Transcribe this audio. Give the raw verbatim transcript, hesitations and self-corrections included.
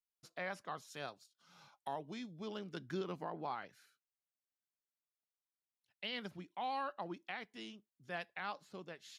ask ourselves, are we willing the good of our wife? And if we are, are we acting that out so that